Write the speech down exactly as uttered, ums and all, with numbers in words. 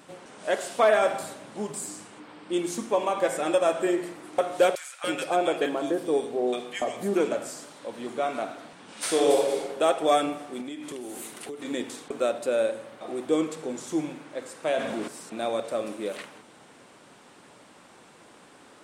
expired goods in supermarkets and other things. But that is under the mandate of uh, bureaucrats of Uganda. So that one we need to coordinate so that uh, we don't consume expired goods in our town here.